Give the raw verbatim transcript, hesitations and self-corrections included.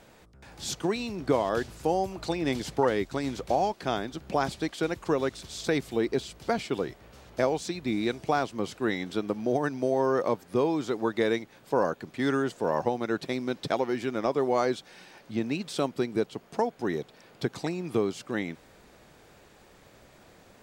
Screen Guard foam cleaning spray cleans all kinds of plastics and acrylics safely, especially L C D and plasma screens, and the more and more of those that we're getting for our computers, for our home entertainment, television, and otherwise, you need something that's appropriate to clean those screens.